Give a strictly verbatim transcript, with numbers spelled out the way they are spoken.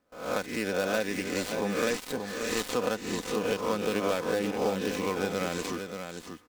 partire dall'area di crisi complessa e soprattutto per quanto riguarda il ponte cicloperonale sul